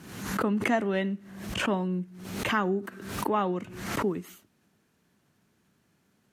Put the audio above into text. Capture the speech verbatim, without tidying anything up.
Cwm Cerwyn rhwng Cawg, Gwawr, Pwyth.